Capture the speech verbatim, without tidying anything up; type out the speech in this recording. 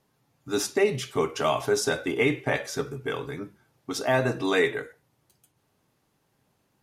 The stagecoach office at the apex of the building was added later.